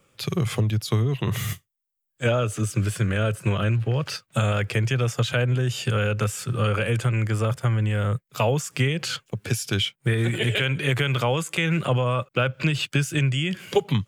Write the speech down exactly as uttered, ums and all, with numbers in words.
von dir zu hören. Ja, es ist ein bisschen mehr als nur ein Wort. Äh, kennt ihr das wahrscheinlich, äh, dass eure Eltern gesagt haben, wenn ihr rausgeht... Verpiss dich. Ihr, ihr, könnt, ihr könnt rausgehen, aber bleibt nicht bis in die... Puppen.